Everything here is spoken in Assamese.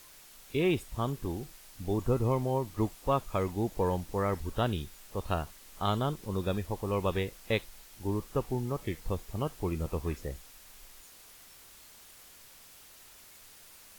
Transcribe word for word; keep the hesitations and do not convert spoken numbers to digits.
এই স্থানটো বৌদ্ধ ধৰ্মৰ দ্ৰুক্পা খাৰগু পৰম্পৰাৰ ভূটানী তথা আন আন অনুগামীসকলৰ বাবে এক গুৰুত্বপূৰ্ণ তীৰ্থস্থানত পৰিণত হৈছে।